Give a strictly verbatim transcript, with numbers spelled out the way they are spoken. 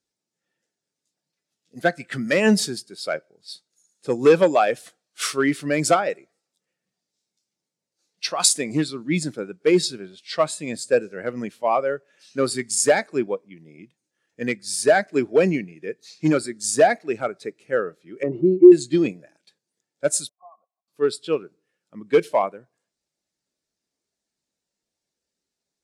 In fact, he commands his disciples to live a life free from anxiety. Trusting, here's the reason for that. The basis of it is trusting instead that their Heavenly Father knows exactly what you need and exactly when you need it. He knows exactly how to take care of you, and he is doing that. That's his promise for his children. I'm a good father.